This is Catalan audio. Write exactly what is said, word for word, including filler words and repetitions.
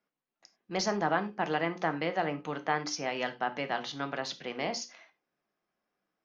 Més endavant parlarem també de la importància i el paper dels nombres primers